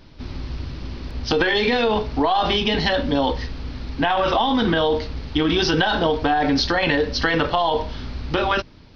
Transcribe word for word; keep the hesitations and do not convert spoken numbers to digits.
So there you go, raw vegan hemp milk. Now with almond milk, you would use a nut milk bag and strain it, strain the pulp, but with